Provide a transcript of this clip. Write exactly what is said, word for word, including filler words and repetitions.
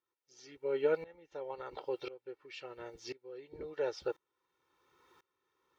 زیبایان نمیتوانند خود را بپوشانند. زیبایی نور است و